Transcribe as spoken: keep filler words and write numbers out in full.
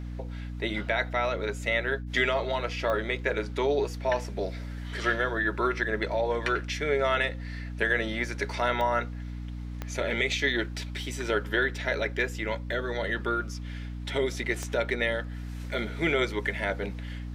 that you backfile it with a sander. Do not want a sharp. You make that as dull as possible, because remember, your birds are going to be all over it, chewing on it. They're going to use it to climb on. So, and make sure your t pieces are very tight like this. You don't ever want your birds' toes to get stuck in there. Um, who knows what can happen.